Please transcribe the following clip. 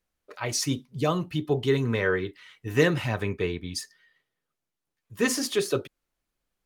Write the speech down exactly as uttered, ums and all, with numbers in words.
I see young people getting married, them having babies. This is just a